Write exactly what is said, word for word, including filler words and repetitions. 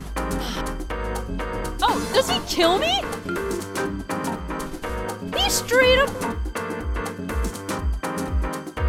Oh, does he kill me? He straight up...